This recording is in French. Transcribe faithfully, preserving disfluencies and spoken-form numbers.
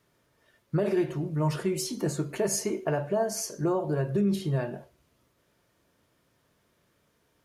Malgré tout, Blanche réussit à se classer à la place lors de la demi-finale.